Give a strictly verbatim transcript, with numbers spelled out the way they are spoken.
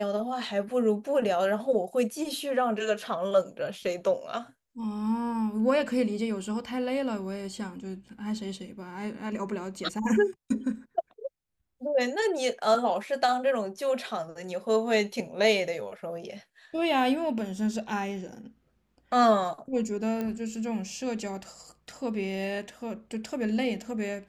聊的话，还不如不聊，然后我会继续让这个场冷着，谁懂啊？哦，我也可以理解，有时候太累了，我也想就爱谁谁吧，爱爱聊不聊解散。对，那你呃老是当这种救场的，你会不会挺累的？有时候也，对呀，因为我本身是 I 人，嗯，我觉得就是这种社交特特别特就特别累，特别